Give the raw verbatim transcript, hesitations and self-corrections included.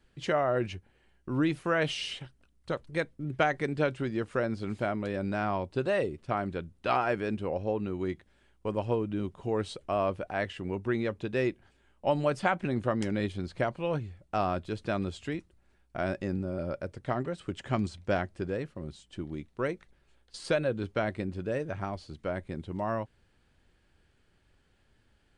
Charge, refresh, t- get back in touch with your friends and family. And now, today, time to dive into a whole new week with a whole new course of action. We'll bring you up to date on what's happening from your nation's capital, uh, just down the street uh, in the at the Congress, which comes back today from its two-week break. Senate is back in today. The House is back in tomorrow.